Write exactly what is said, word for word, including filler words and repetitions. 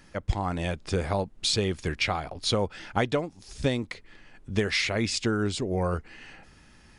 upon it to help save their child. So I don't think they're shysters or